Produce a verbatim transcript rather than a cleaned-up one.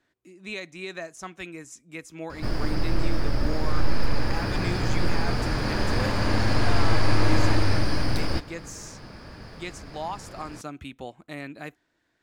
The idea that something is gets more ingrained in you the more avenues you have to get to it um, maybe gets gets lost on some people, and I